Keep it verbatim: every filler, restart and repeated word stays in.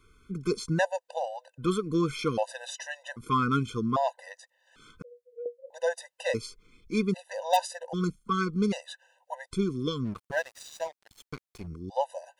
that's never pulled doesn't go short in a stringent financial market. Without a kiss, even if it lasted only five minutes, would be too long for any self-respecting lover.